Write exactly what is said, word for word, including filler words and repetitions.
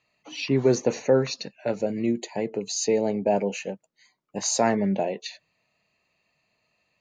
She was the first of a new type of sailing battleship, the Symondite.